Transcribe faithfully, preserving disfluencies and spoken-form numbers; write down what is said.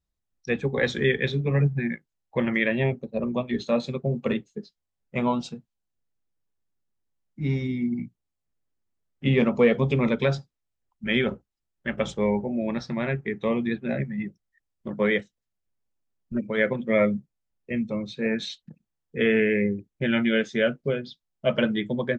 De hecho, pues, eso- eh, esos dolores de- con la migraña me empezaron cuando yo estaba haciendo como pre en once y, y yo no podía continuar la clase. Me iba. Me pasó como una semana que todos los días me daba y me iba. No podía, no podía controlarlo. Entonces, eh, en la universidad, pues aprendí como que